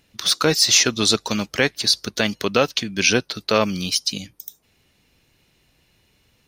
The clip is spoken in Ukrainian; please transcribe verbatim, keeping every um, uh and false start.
Допускається щодо законопроектів з питань податків, бюджету та амністії.